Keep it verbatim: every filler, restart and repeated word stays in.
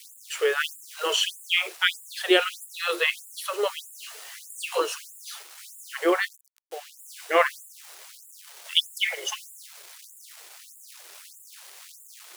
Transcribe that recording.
su edad. No sé qué serían los sentidos de estos momentos consumos mayores o menores.